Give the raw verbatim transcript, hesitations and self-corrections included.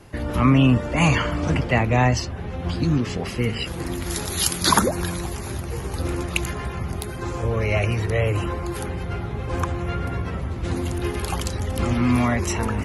I mean, damn, look at that, guys. Beautiful fish. Oh yeah, he's ready. One more time.